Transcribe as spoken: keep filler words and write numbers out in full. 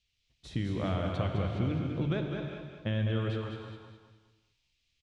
to uh, talk about food a little bit, and there was